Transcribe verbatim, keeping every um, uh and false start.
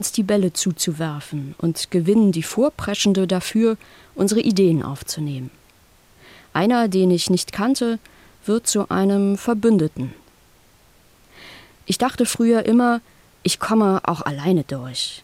die Bälle zuzuwerfen und gewinnen die Vorpreschende dafür, unsere Ideen aufzunehmen. Einer, den ich nicht kannte, wird zu einem Verbündeten. Ich dachte früher immer, ich komme auch alleine durch.